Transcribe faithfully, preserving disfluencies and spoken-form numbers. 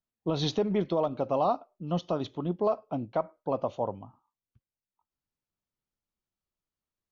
L'assistent virtual en català no està disponible en cap plataforma.